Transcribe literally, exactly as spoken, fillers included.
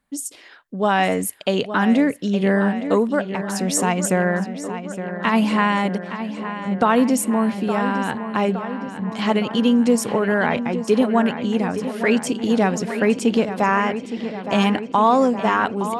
was a was undereater, a over exerciser. exerciser. I had, I had body dysmorphia. I, body dysmorphia. I had an eating disorder. I, I didn't want to eat. I was afraid to eat. I was afraid to get fat. And all of that was